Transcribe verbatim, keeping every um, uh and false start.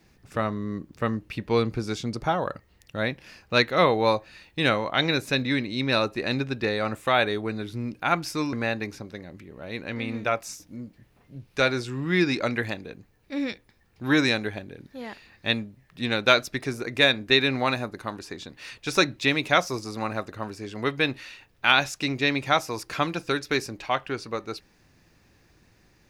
from from people in positions of power, right? Like, oh, well, you know, I'm going to send you an email at the end of the day on a Friday when there's absolutely demanding something of you, right? I mean, mm-hmm. that's that is really underhanded. Mm-hmm. Really underhanded. Yeah. And, you know, that's because, again, they didn't want to have the conversation. Just like Jamie Castles doesn't want to have the conversation. We've been asking Jamie Castles, come to Third Space and talk to us about this.